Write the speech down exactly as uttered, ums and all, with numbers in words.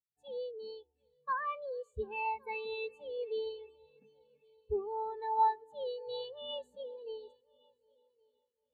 记你，把你写在日记里，不能忘记你心里。